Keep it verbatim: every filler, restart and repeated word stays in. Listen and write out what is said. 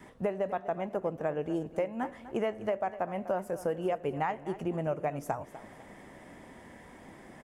del Departamento de Contraloría Interna y del Departamento de Asesoría Penal y Crimen Organizado.